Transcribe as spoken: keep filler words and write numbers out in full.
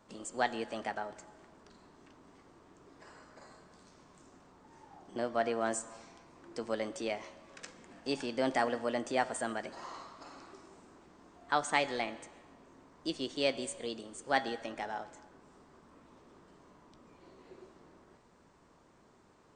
things. What do you think about? Nobody wants to volunteer. If you don't, I will volunteer for somebody. Outside land, if you hear these readings, what do you think about?